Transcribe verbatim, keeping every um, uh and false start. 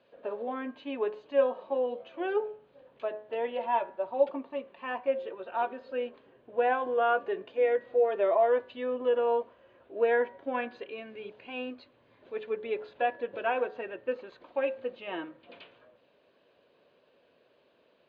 the warranty would still hold true. But there you have it, the whole complete package. It was obviously well loved and cared for. There are a few little wear points in the paint, which would be expected, but I would say that this is quite the gem.